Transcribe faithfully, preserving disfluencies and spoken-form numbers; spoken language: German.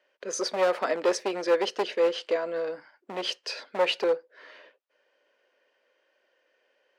Das ist mir vor allem deswegen sehr wichtig, weil ich gerne nicht möchte